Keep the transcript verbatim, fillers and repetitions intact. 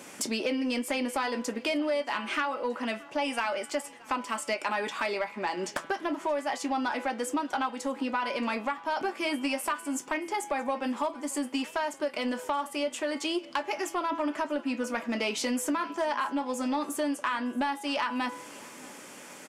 to be in the insane asylum to begin with and how it all kind of plays out. It's just fantastic and I would highly recommend. Book number four is actually one that I've read this month and I'll be talking about it in my wrap-up. Book is The Assassin's Apprentice by Robin Hobb. This is the first book in the Farseer trilogy. I picked this one up on a couple of people's recommendations. Samantha at Novels and Nonsense and Mercy at Mercy